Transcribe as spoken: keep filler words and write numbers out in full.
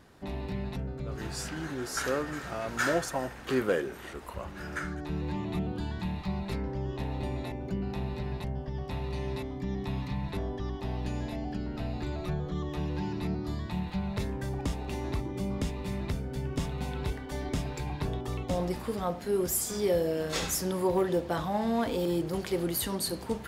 Alors ici, nous sommes à Mons-en-Pévèle, je crois. On découvre un peu aussi euh, ce nouveau rôle de parent et donc l'évolution de ce couple